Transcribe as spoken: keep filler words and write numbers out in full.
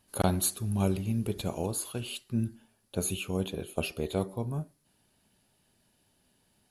Kannst du Marleen bitte ausrichten, dass ich heute etwas später komme?